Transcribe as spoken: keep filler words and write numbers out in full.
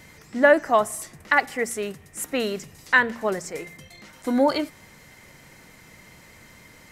Low cost, accuracy, speed and quality. For more information